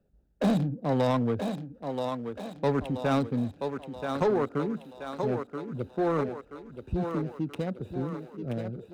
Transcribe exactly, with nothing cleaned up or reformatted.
along with along with over two thousand over two thousand coworkers, coworkers, the four the P C C campuses. Uh,